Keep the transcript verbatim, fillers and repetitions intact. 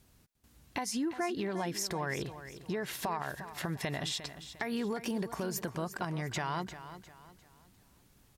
As you write your life story, you're far from finished. Are you looking to close the book on your job?